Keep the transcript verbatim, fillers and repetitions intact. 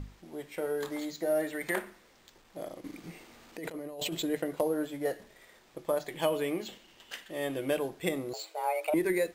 which are these guys right here. Um, they come in all sorts of different colors. You get the plastic housings and the metal pins. You can either get